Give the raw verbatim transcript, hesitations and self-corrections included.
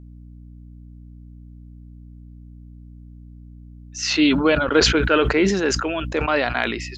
Sí, bueno, respecto a lo que dices, es como un tema de análisis,